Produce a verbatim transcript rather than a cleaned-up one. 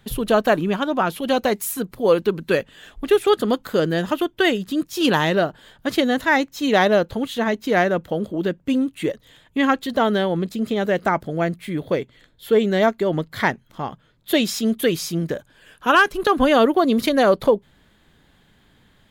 塑胶袋里面，他都把塑胶袋刺破了，对不对？我就说怎么可能？他说对，已经寄来了，而且呢他还寄来了，同时还寄来了澎湖的冰卷，因为他知道呢我们今天要在大鹏湾聚会，所以呢要给我们看哈最新最新的。好啦，听众朋友，如果你们现在有透